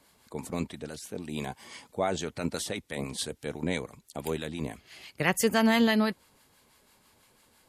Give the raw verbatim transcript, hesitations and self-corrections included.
confronti della sterlina, quasi ottantasei pence per un euro. A voi la linea. Grazie Zanella. E noi